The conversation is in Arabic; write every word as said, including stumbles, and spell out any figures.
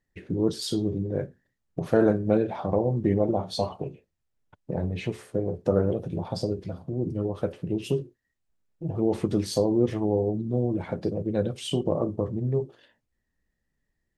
الفلوس وال... وفعلا المال الحرام بيولع في صاحبه. يعني شوف التغيرات اللي حصلت لأخوه اللي هو خد فلوسه، وهو فضل صابر هو وأمه لحد ما بنى نفسه بقى أكبر منه.